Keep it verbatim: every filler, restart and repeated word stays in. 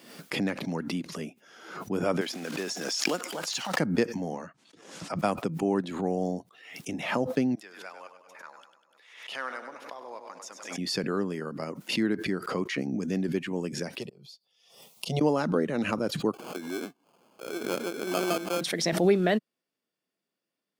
connect more deeply with others in the business. Let, let's talk a bit more about the board's role in helping develop talent. Karen, I want to follow up on something you said earlier about peer-to-peer coaching with individual executives. Can you elaborate on how that's worked? For example, we mentioned